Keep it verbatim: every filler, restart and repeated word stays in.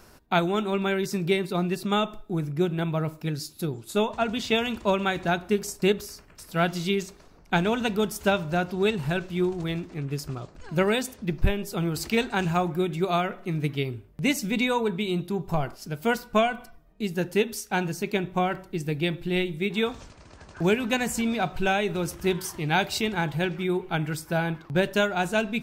I won all my recent games on this map with good number of kills too. So I'll be sharing all my tactics, tips, strategies, and all the good stuff that will help you win in this map. The rest depends on your skill and how good you are in the game. This video will be in two parts. The first part is the tips and the second part is the gameplay video, where you're gonna see me apply those tips in action and help you understand better, as I'll be